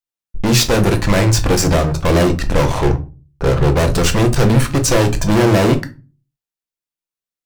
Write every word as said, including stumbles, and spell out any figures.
ist der Gemeindepräsident von Leik getroffen. Der Roberto Schmidt hat aufgezeigt, wie Leik